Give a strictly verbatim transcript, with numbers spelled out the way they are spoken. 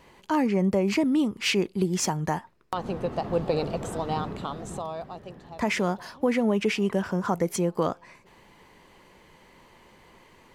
二人的任命是理想的。他说：“我认为这是一个很好的结果。”